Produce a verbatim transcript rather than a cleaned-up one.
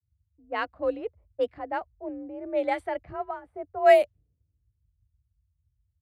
या खोलीत एखादा उंदीर मेल्यासारखा वास येतोय.